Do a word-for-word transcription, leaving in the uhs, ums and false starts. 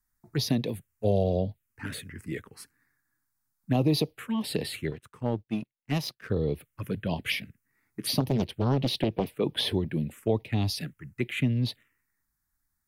percent of all passenger vehicles. Now, there's a process here. It's called the S-curve of adoption. It's something that's well understood by folks who are doing forecasts and predictions.